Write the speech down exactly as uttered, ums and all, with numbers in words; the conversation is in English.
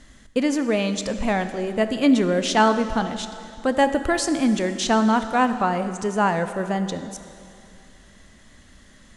It is arranged, apparently, that the injurer shall be punished, but that the person injured shall not gratify his desire for vengeance.